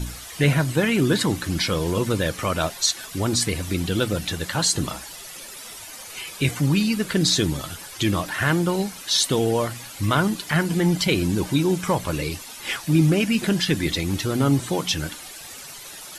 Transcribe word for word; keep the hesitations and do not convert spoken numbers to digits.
They have very little control over their products once they have been delivered to the customer. If we, the consumer, do not handle, store, mount and maintain the wheel properly, we may be contributing to an unfortunate